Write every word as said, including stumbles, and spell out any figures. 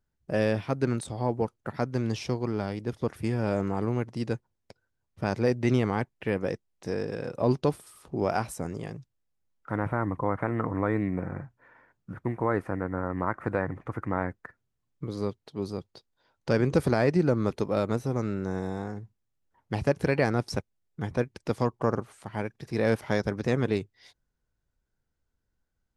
آه، حد من صحابك، حد من الشغل هيضيف لك فيها معلومة جديدة، فهتلاقي الدنيا معاك بقت آه، ألطف وأحسن يعني. انا فاهمك، هو فعلا اونلاين آه، بيكون كويس. انا انا معاك في ده، يعني متفق معاك. بالظبط بالظبط. طيب انت في العادي لما بتبقى مثلا آه، محتاج تراجع نفسك، محتاج تفكر في حاجات كتير قوي في حياتك، بتعمل ايه؟